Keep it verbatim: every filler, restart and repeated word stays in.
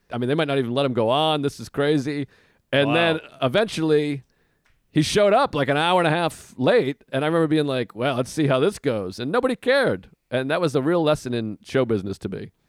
I mean, they might not even let him go on. This is crazy. And wow. then eventually he showed up like an hour and a half late. And I remember being like, well, let's see how this goes. And nobody cared. And that was a real lesson in show business to me.